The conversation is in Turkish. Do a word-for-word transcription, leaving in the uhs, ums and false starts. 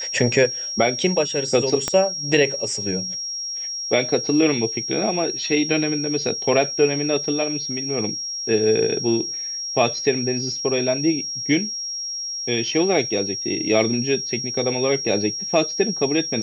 Çünkü Ben kim başarısız katıl olursa direkt asılıyor. ben katılıyorum bu fikrine ama şey döneminde mesela Torat döneminde hatırlar mısın bilmiyorum. Ee, bu Fatih Terim Denizlispor'a elendiği gün e, şey olarak gelecekti. Yardımcı teknik adam olarak gelecekti. Fatih Terim kabul etmedi.